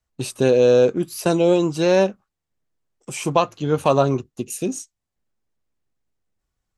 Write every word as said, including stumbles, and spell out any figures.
İşte üç sene önce Şubat gibi falan gittik siz.